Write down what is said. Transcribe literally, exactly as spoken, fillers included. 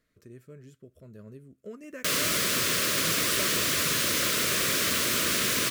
au téléphone juste pour prendre des rendez-vous. On est d'accord.